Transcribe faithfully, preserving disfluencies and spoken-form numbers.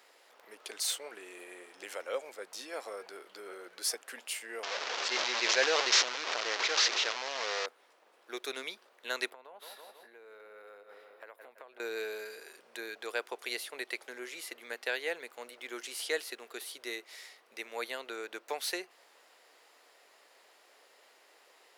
Mais quelles sont les, les valeurs, on va dire, de, de, de cette culture? les, les, les valeurs défendues par les hackers, c'est clairement euh, l'autonomie, l'indépendance. Le... Alors quand on parle de, de, de réappropriation des technologies, c'est du matériel, mais quand on dit du logiciel, c'est donc aussi des, des moyens de, de penser.